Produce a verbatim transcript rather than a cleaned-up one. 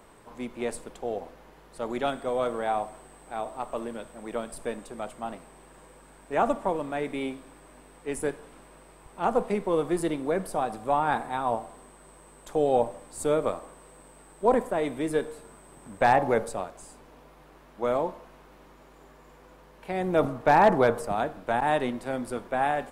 V P S for Tor. So we don't go over our, our upper limit and we don't spend too much money. The other problem maybe is that other people are visiting websites via our Tor server. What if they visit bad websites? Well, can the bad website, bad in terms of bad